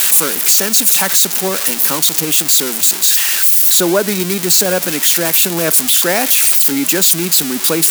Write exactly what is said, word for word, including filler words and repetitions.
offer extensive tech support and consultation services. So whether you need to set up an extraction lab from scratch or you just need some replacement